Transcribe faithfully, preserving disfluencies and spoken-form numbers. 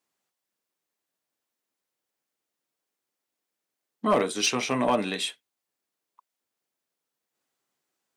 Ja, das ist ja schon ordentlich.